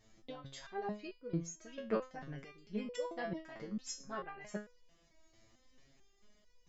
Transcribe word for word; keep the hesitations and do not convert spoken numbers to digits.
ጉዳዮች ኃላፊ ሚኒስትር ዶክተር ነገሪ ሌንጮ ለአሜሪካ ድምፅ ማብራሪያ ሰጥተዋል።